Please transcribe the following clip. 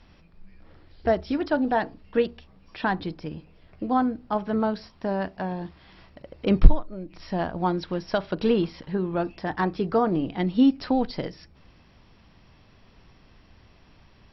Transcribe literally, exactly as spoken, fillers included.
But you were talking about Greek tragedy. One of the most uh, uh, important uh, ones was Sophocles, who wrote uh, Antigone, and he taught us